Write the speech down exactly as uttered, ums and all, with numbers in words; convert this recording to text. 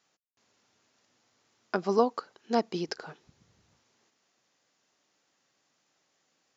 влог напитка